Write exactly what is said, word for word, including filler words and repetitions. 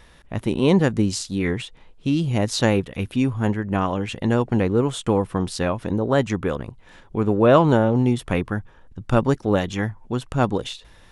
At the end of these years, he had saved a few hundred dollars and opened a little store for himself in the Ledger Building, where the well-known newspaper, the Public Ledger, was published.